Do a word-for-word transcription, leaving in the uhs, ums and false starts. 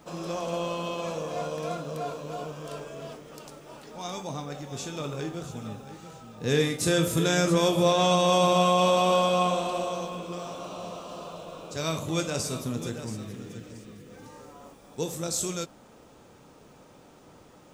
ما همه با هم اگه بشه لالایی بخونید. ای طفل ربا چقدر خوبه دستاتون رو تکون میدید. گفت رسول